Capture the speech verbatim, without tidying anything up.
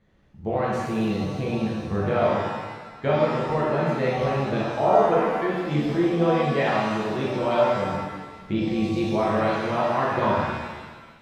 Borenstein and Kane Bordeaux. Government report Wednesday claims that all but fifty-three million gallons of leaked oil from B P's Deepwater Horizon well aren't gone.